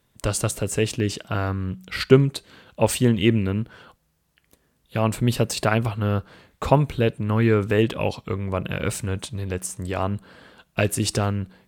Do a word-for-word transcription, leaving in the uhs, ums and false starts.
dass das tatsächlich ähm, stimmt auf vielen Ebenen. Ja, und für mich hat sich da einfach eine komplett neue Welt auch irgendwann eröffnet in den letzten Jahren, als ich dann